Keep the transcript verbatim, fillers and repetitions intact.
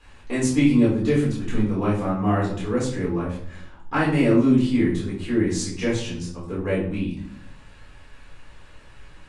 And speaking of the difference between the life on Mars and terrestrial life, I may allude here to the curious suggestions of the red weed.